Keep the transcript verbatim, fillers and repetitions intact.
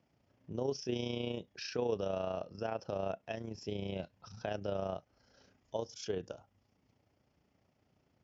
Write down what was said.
Nothing showed that anything had altered.